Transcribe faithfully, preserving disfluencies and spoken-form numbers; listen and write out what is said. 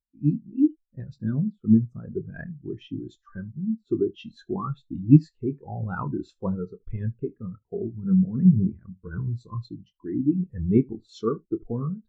eat me? Asked Alice from inside the bag, where she was trembling so that she squashed the yeast cake all out as flat as a pancake on a cold winter morning when you have brown sausage gravy and maple syrup to pour on it.